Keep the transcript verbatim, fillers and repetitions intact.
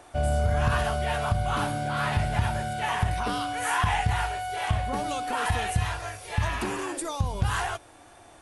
I don't give a fuck. I ain't never scared. Cops. I ain't never scared. Roller coasters. I ain't never scared. I'm doodle drove.